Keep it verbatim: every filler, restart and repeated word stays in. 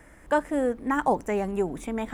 ก็คือหน้าอกจะยังอยู่ใช่ไหมคะ